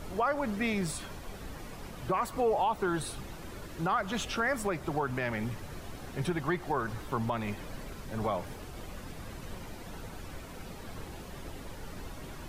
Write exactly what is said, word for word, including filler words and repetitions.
Why would these gospel authors not just translate the word mammon into the Greek word for money and wealth?